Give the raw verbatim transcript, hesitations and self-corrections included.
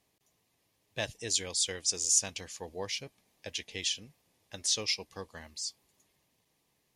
Beth Israel serves as a center for worship, education, and social programs.